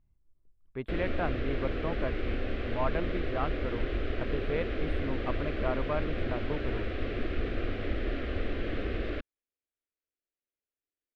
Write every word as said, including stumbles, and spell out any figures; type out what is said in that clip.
ਪਿਛਲੇ ਢੰਗ ਦੀ ਵਰਤੋਂ ਕਰਕੇ ਮਾਡਲ ਦੀ ਜਾਂਚ ਕਰੋ ਅਤੇ ਫਿਰ ਇਸ ਨੂੰ ਆਪਣੇ ਕਾਰੋਬਾਰ ਵਿੱਚ ਲਾਗੂ ਕਰੋ।